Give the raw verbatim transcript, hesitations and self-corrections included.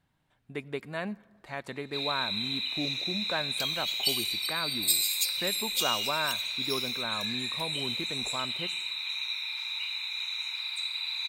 เด็กๆนั้นแทบจะเรียกได้ว่ามีภูมิคุ้มกันสำหรับโควิด สิบเก้า อยู่ Facebook กล่าวว่าวิดีโอดังกล่าวมีข้อมูลที่เป็นความเท็จ